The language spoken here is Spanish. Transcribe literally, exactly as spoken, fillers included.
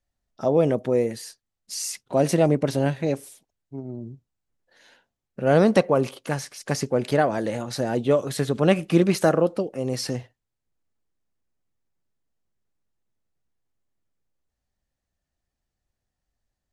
Ah, bueno, pues, s- ¿cuál sería mi personaje? F- mm, Realmente cual- casi, casi cualquiera vale. O sea, yo, se supone que Kirby está roto en ese.